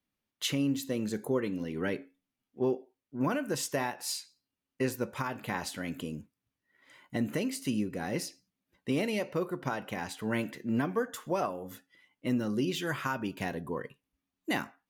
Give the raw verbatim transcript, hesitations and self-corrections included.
change things accordingly, right? Well, one of the stats is the podcast ranking. And thanks to you guys, the Ante Up Poker Podcast ranked number twelve in the leisure hobby category. Now,